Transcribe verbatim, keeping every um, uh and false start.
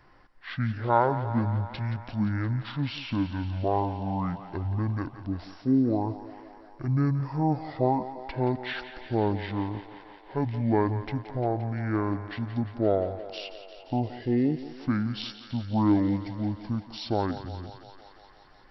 She had been deeply interested in Marguerite a minute before, and in her heart-touched pleasure had leant upon the edge of the box, her whole face thrilled with excitement.